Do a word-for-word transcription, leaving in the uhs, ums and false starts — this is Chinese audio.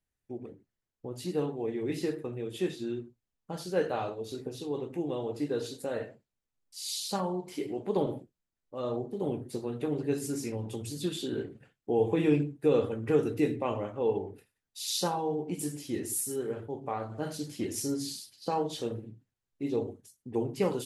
部门。我记得我有一些朋友确实他是在打螺丝，可是我的部门我记得是在烧铁，我不懂，呃，我不懂怎么用这个字形容。总之就是我会用一个很热的电棒，然后烧一只铁丝，然后把那只铁丝烧成一种熔掉的